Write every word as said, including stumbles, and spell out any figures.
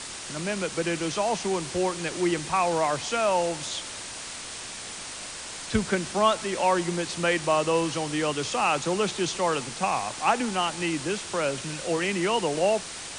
an amendment, but it is also important that we empower ourselves to confront the arguments made by those on the other side. So let's just start at the top. I do not need this president or any other law